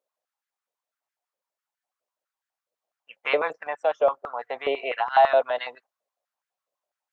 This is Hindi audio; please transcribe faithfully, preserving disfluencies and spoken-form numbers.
टेबल टेनिस का शौक तो मुझे भी रहा है और मैंने